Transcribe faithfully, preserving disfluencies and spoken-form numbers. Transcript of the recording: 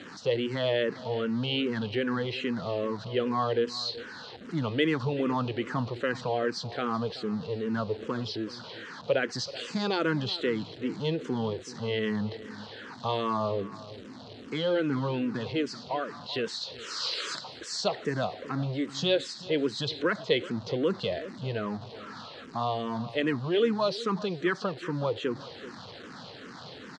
that he had on me and a generation of young artists, you know, many of whom went on to become professional artists in comics and, and in other places. But I just cannot understate the influence and uh, air in the room that his art just sucked it up. I mean, you just, it was just breathtaking to look at, you know. Um, and it really was something different from what Joe